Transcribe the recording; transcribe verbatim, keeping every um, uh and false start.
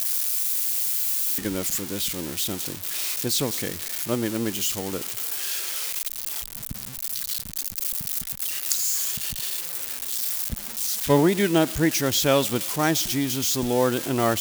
big enough for this one or something. It's okay. Let me let me just hold it. For we do not preach ourselves, but Christ Jesus the Lord, and our